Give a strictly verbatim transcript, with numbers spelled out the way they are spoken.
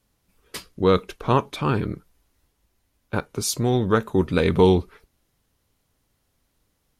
Worked part-time at the small record label